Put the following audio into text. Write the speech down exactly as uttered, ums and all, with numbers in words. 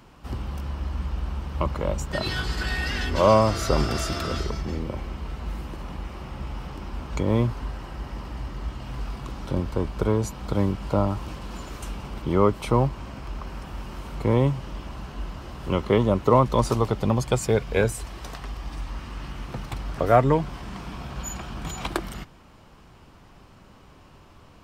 Oke, okay, stop. Nossa, música, Deus mío. Ok. treinta y tres, treinta y ocho. Ok. Ok, ya entró. Entonces lo que tenemos que hacer es apagarlo.